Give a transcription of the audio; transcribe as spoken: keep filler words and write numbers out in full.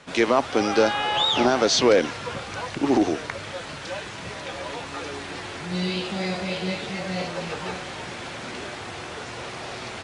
give up and, uh, and have a swim. Ooh.